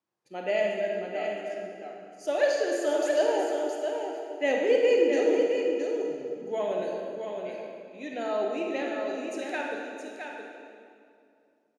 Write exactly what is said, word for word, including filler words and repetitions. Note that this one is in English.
My dad left my dad was in the dark. So it's just some stuff, some stuff that we didn't do. We didn't do growing up. Growing up. You know, we never we took out the we took out the